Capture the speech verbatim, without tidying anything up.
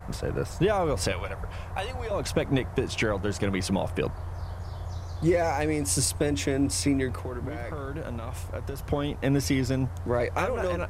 I'll say this. Yeah, I'll say it, whatever. I think we all expect Nick Fitzgerald. There's going to be some off-field. Yeah, I mean, suspension, senior quarterback. We've heard enough at this point in the season. Right. I don't know. And I,